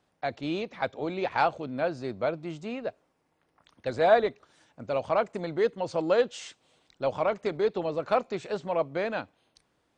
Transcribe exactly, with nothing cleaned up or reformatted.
اكيد هتقول لي هاخد نزله برد شديده. كذلك انت لو خرجت من البيت ما صليتش، لو خرجت البيت وما ذكرتش اسم ربنا،